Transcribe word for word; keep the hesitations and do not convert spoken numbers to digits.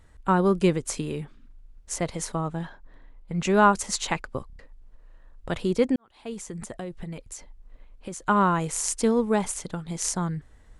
"I will give it to you," said his father, and drew out his cheque-book. But he did not hasten to open it. His eyes still rested on his son.